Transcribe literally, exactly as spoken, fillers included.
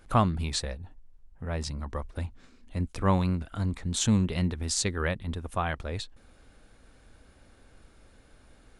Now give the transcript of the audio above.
"Come," he said, rising abruptly, and throwing the unconsumed end of his cigarette into the fireplace.